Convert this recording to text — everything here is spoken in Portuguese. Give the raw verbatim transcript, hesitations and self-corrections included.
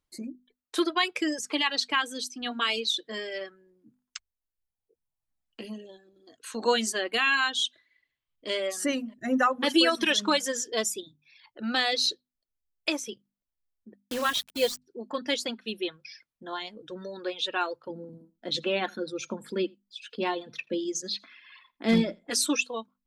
Sim. Tudo bem que se calhar as casas tinham mais, hum, hum, fogões a gás, hum, Sim, ainda há algumas havia coisas outras ainda. coisas assim, mas é assim, eu acho que este, o contexto em que vivemos, não é? Do mundo em geral, com as guerras, os conflitos que há entre países, eh, assusta